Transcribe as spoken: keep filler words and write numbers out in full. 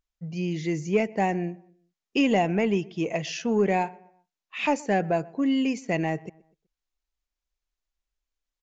دي جزية إلى ملك أشور حسب كل سنة.